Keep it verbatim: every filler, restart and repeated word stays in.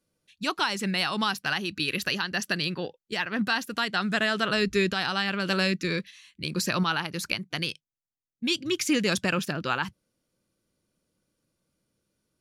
jokaisen meidän omasta lähipiiristä, ihan tästä niin kuin Järvenpäästä tai Tampereelta löytyy tai Alajärveltä löytyy niin kuin se oma lähetyskenttä, niin mik, miksi silti olisi perusteltua lähteä?